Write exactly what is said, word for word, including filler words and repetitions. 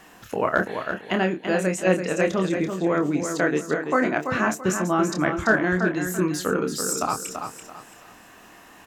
For. And I, as I said, as I told you before we started recording, I've passed this along to my partner who does some sort of soft